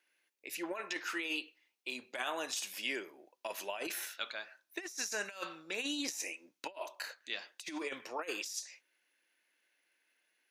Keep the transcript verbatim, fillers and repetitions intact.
If you wanted to create a balanced view of life, okay, this is an amazing book yeah. to embrace.